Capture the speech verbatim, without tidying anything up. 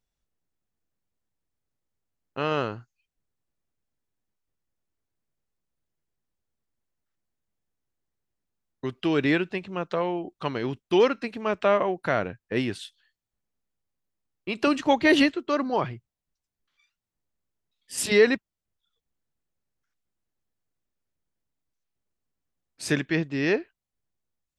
Ah, o toureiro tem que matar o. Calma aí, o touro tem que matar o cara. É isso. Então, de qualquer jeito, o touro morre. Se ele, se ele perder.